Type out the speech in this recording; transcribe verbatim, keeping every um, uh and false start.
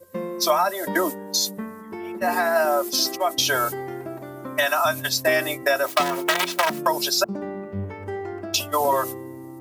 So how do you do this? You need to have structure and understanding that a foundational approach is your